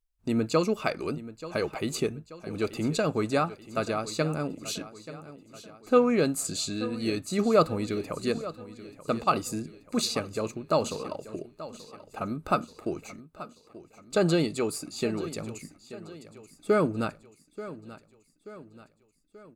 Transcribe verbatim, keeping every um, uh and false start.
你们交出海伦，还有赔钱，我们就停战回家，大家相安无事。特威人此时也几乎要同意这个条件，但帕里斯不想交出到手的老婆，谈判破局，战争也就此陷入了僵局。虽然无奈，虽然无奈，虽然无奈，虽然无奈。